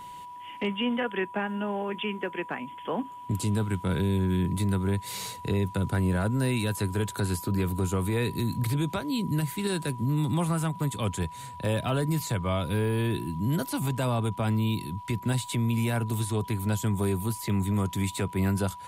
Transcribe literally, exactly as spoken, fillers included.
Dzień dobry panu, dzień dobry państwu. Dzień dobry, pa, y, dzień dobry y, pa, pani radnej, Jacek Dreczka ze studia w Gorzowie. Y, gdyby pani na chwilę, tak m- można zamknąć oczy, y, ale nie trzeba. Y, na co wydałaby pani piętnaście miliardów złotych w naszym województwie? Mówimy oczywiście o pieniądzach